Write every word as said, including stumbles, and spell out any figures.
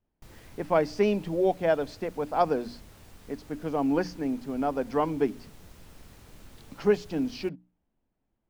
If I seem to walk out of step with others, it's because I'm listening to another drumbeat. Christians should